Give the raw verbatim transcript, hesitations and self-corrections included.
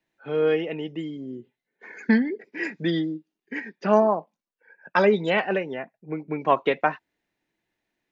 เฮ้ย อันนี้ดี ดี ชอบ อะไรอย่างเงี้ย อะไรอย่างเงี้ย มึง มึงพอเก็ตเปล่า?